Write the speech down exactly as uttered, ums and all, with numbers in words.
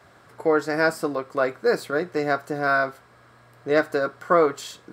of course, it has to look like this, right? They have to have, they have to approach